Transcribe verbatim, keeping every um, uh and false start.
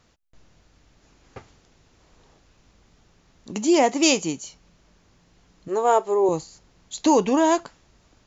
где ответить на вопрос что дурак